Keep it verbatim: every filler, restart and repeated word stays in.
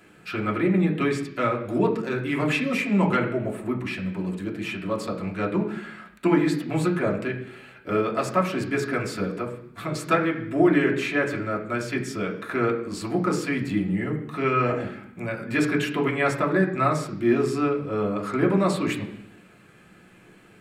Шина времени, то есть э, год, э, и вообще очень много альбомов выпущено было в две тысячи двадцатом году, то есть музыканты, э, оставшись без концертов, стали более тщательно относиться к звукосведению, к, э, дескать, чтобы не оставлять нас без э, хлеба насущного.